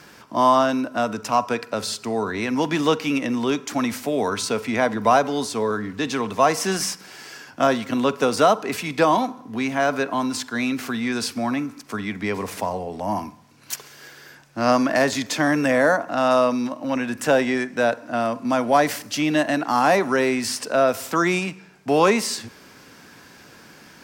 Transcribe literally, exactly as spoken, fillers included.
on uh, the topic of story. And we'll be looking in Luke twenty-four. So if you have your Bibles or your digital devices, uh, you can look those up. If you don't, we have it on the screen for you this morning for you to be able to follow along. Um, as you turn there, um, I wanted to tell you that uh, my wife Gina and I raised uh, three boys